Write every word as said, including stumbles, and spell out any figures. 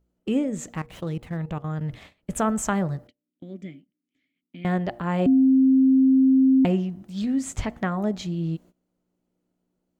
is actually turned on, it's on silent all day. And I I use technology